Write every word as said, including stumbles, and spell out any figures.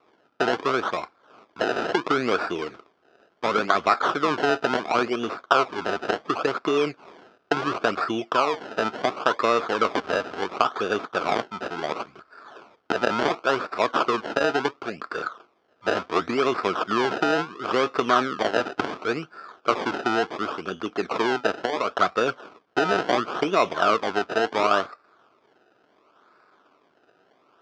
oder größer. Manche können das schon. Bei den Erwachsenen sollte man allerdings auch über das Hauptgeschäft gehen, um sich beim Zukauf, beim Fachverkauf oder Verkauf von fachgerecht beraten zu lassen. Aber macht euch trotzdem folgende Punkte. Beim Probieren von Schnürchen sollte man darauf achten, dass die Schuhe zwischen den dicken Zehen der Vorderkappe um ein Fingerbreit, also etwa